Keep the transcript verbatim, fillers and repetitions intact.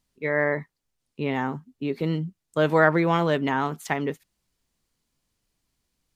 you're, you know, you can live wherever you want to live now. It's time to